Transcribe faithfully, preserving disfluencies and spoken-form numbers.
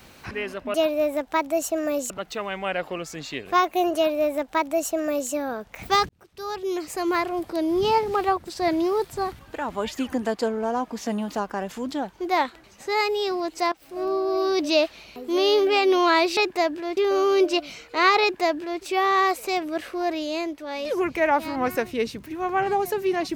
De zăpadă. Îngeri de zăpadă și mă joc. Dar cea mai mare acolo sunt și ele. Fac îngeri de zăpadă și mă joc. Fac turn să mă arunc în el, mă dau cu săniuță. Bravo, știi cântăcelul ăla cu săniuța care fuge? Da. Săniuța fuge, mimbe nu ajută plăciunge, are tăblucioase, vârfuri întoaie. Sigur că era frumos să fie și primăvară, dar o să vină și